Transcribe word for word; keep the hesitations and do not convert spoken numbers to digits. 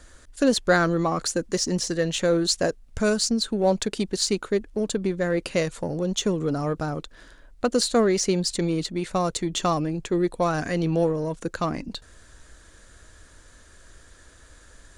Phyllis Brown remarks that this incident shows that persons who want to keep a secret ought to be very careful when children are about, but the story seems to me to be far too charming to require any moral of the kind.